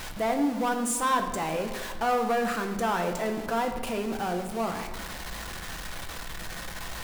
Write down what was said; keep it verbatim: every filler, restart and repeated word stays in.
Then, one sad day, Earl Rohan died and Guy became Earl of Warwick.